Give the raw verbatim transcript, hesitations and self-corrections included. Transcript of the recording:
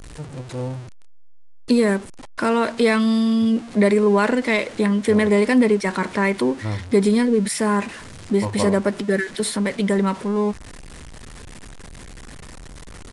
Oh, Iya, kalau yang dari luar kayak yang female oh, dari kan dari Jakarta itu nah, gajinya lebih besar. Bis- oh Bisa kalau dapat tiga ratus sampai tiga ratus lima puluh.